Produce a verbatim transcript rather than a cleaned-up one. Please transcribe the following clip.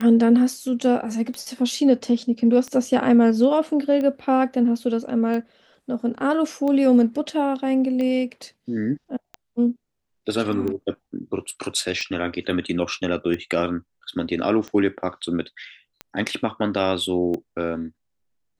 Und dann hast du da also, da gibt's ja verschiedene Techniken. Du hast das ja einmal so auf 'n Grill geparkt, dann hast du das einmal noch in Alufolie und mit Butter reingelegt. Mhm. Ähm, Das ist einfach ja. nur, damit der Pro- Prozess schneller geht, damit die noch schneller durchgaren, dass man die in Alufolie packt. So mit, eigentlich macht man da so, ähm,